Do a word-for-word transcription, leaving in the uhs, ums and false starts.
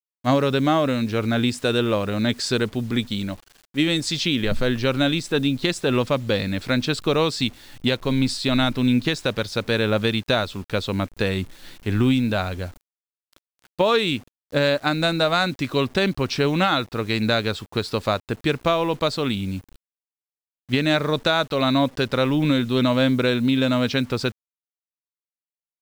Mauro De Mauro è un giornalista dell'Ore, un ex repubblichino. Vive in Sicilia, fa il giornalista d'inchiesta e lo fa bene. Francesco Rosi gli ha commissionato un'inchiesta per sapere la verità sul caso Mattei e lui indaga. Poi, eh, andando avanti col tempo, c'è un altro che indaga su questo fatto, è Pierpaolo Pasolini. Viene arrotato la notte tra l'uno e il due novembre del millenovecentosettanta